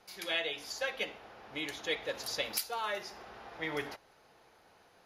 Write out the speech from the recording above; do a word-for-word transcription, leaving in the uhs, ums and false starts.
To add a second meter stick that's the same size, we would